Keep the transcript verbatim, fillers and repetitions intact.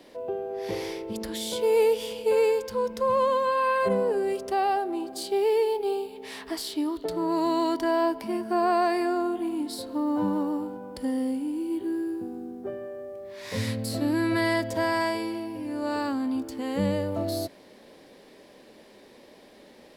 愛しい人と歩いた道に足音だけが寄り添っている。冷たい